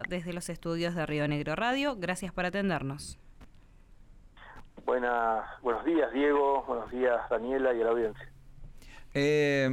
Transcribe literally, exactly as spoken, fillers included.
desde los estudios de Río Negro Radio. Gracias por atendernos. Buena, buenos días, Diego. Buenos días, Daniela y a la audiencia. Eh...